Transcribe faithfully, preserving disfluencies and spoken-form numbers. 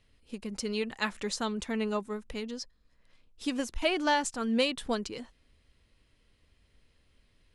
he continued, after some turning over of pages. "He was paid last on May twentieth.